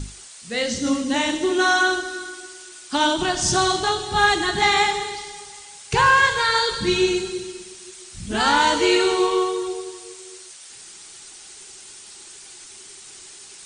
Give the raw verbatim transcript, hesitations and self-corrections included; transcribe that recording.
Ves d'un nen d'una al bressol del Penedès, Canal Pit Ràdio.